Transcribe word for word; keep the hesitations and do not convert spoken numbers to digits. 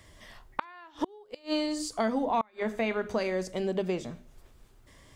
Uh, who is or who are your favorite players in the division?